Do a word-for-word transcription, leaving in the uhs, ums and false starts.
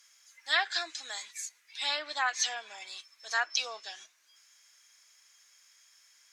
Now compliments. Pray without ceremony, without the organ.